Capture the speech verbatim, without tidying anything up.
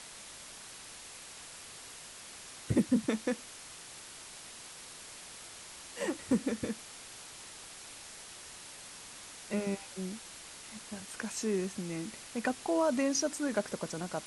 えー、懐かしいですね。え、学校は電車通学とかじゃなかっ